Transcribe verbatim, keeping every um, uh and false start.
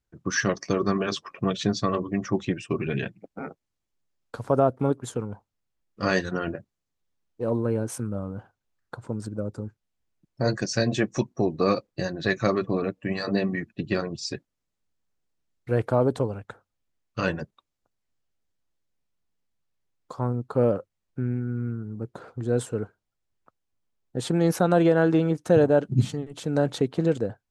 Bu şartlardan biraz kurtulmak için sana bugün çok iyi bir soruyla geldim. Kafa dağıtmalık bir soru mu? Aynen öyle. Ya Allah gelsin be abi. Kafamızı bir dağıtalım. Kanka sence futbolda yani rekabet olarak dünyanın en büyük ligi hangisi? Rekabet olarak. Aynen. Kanka hmm, bak güzel soru. Ya şimdi insanlar genelde İngiltere der işin içinden çekilir de.